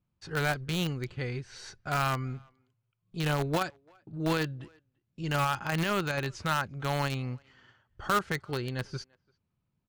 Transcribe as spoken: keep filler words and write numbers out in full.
or that being the case, um, you know, what would, you know, I know that it's not going perfectly necessarily